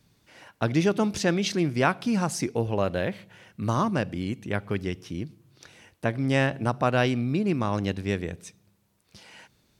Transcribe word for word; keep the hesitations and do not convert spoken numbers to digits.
A když o tom přemýšlím, v jakých asi ohledech máme být jako děti, tak mě napadají minimálně dvě věci.